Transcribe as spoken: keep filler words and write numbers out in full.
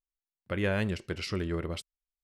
Varía de años, pero suele llover bastante.